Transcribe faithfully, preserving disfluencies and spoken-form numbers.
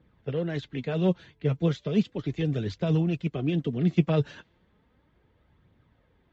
Perón ha explicado que ha puesto a disposición del Estado un equipamiento municipal